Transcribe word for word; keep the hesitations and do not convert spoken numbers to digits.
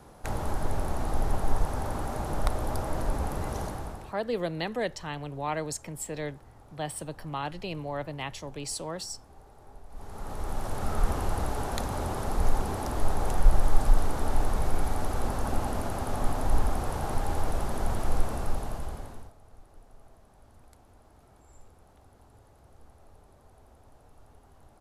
Hardly remember a time when water was considered less of a commodity and more of a natural resource.